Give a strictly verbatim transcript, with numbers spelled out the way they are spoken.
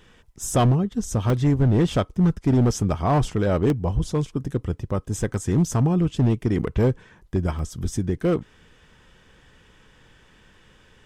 සමාජ සහජීවනය ශක්තිමත් කිරීම සඳහා ඕස්ට්‍රේලියාවේ බහුසංස්කෘතික ප්‍රතිපත්ති සැකසීම් සමාලෝචනය කිරීමට දෙදහස් විසි දෙක